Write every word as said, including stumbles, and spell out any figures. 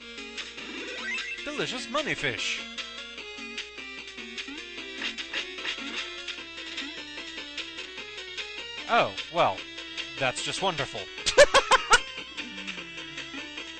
Delicious money fish. Oh, well, that's just wonderful.